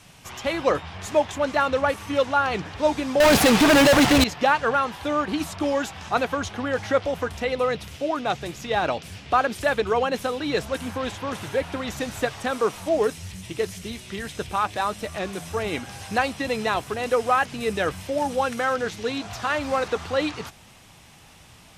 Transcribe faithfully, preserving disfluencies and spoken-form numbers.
Taylor smokes one down the right field line. Logan Morrison giving it everything he's got around third. He scores on the first career triple for Taylor. It's four nothing Seattle. Bottom seven, Roenis Elias looking for his first victory since September fourth. He gets Steve Pearce to pop out to end the frame. Ninth inning now, Fernando Rodney in there. four one Mariners lead. Tying run at the plate. It's